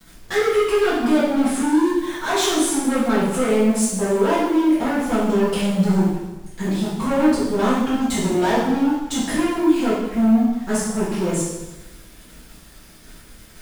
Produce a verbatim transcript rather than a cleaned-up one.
And if you cannot get me free, I shall see what my friends, the lightning and thunder, can do. And he called loudly to the lightning to come and help him as quickly as